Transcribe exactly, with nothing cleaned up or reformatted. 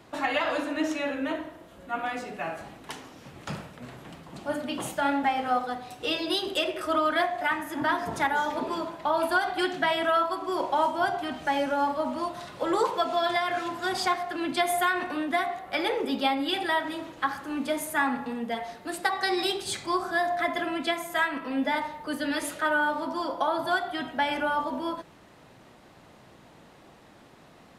Saya özünə şeirini namayiş etadi. O'zbekiston bayrog'i, elning erk g'ururi, ramzi baxt charog'i bu, ozod yurt bayrog'i bu, obod yurt bayrog'i bu, ulug' bobolar ruhi shahdi mujassam unda, ilm degan yerlarning ahdi mujassam unda, mustaqillik shukuhi qadri mujassam unda, ko'zimiz qarog'i bu, ozod yurt bayrog'i bu.